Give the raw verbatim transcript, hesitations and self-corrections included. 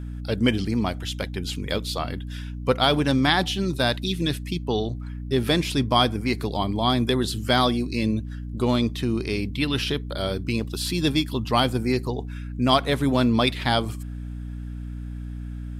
Admittedly, my perspective is from the outside, but I would imagine that even if people eventually buy the vehicle online, there is value in going to a dealership, uh, being able to see the vehicle, drive the vehicle. Not everyone might have